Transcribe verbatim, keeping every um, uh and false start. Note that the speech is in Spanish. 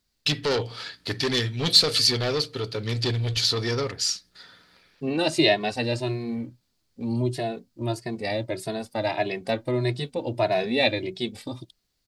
equipo que tiene muchos aficionados, pero también tiene muchos odiadores. No, sí, además allá son mucha más cantidad de personas para alentar por un equipo o para odiar el equipo.